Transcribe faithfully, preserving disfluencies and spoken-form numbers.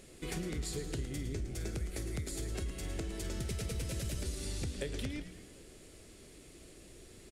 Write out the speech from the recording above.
Ρίχνεις εκεί, εκεί